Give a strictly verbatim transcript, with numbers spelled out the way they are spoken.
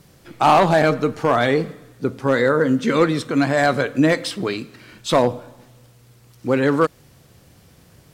I'll have the pray, the prayer, and Jody's going to have it next week. So whatever